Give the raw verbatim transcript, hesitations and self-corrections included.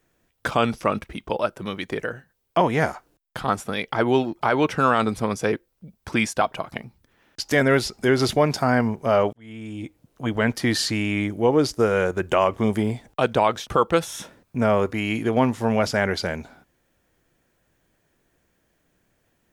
confront people at the movie theater. Oh, yeah. Constantly. I will I will turn around and someone say, please stop talking. Stan, there was, there was this one time uh, we we went to see, what was the, the dog movie? A Dog's Purpose? No, the, the one from Wes Anderson.